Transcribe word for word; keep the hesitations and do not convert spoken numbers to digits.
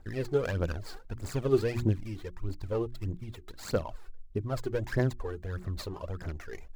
There is no evidence that the civilization of Egypt was developed in Egypt itself. It must have been transported there from some other country.